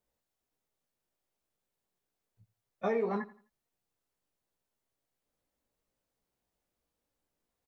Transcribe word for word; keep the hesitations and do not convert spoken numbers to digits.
ايوه انا